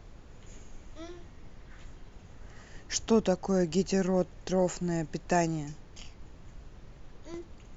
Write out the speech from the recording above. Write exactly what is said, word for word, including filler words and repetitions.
что такое гетеротрофное питание